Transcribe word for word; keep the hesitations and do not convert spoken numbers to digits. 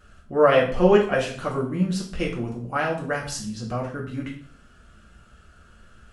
Were I a poet, I should cover reams of paper with wild rhapsodies about her beauty.